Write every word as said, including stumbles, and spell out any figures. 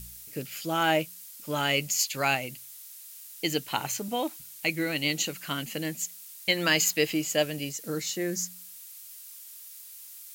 could fly, glide, stride. Is it possible? I grew an inch of confidence in my spiffy seventies Earth shoes.